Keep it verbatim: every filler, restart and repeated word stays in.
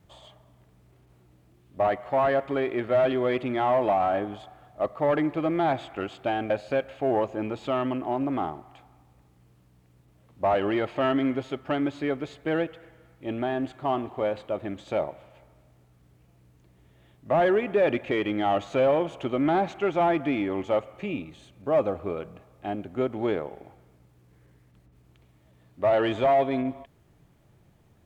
by quietly evaluating our lives according to the Master's stand as set forth in the Sermon on the Mount, by reaffirming the supremacy of the Spirit in man's conquest of himself, by rededicating ourselves to the Master's ideals of peace, brotherhood, and goodwill, by resolving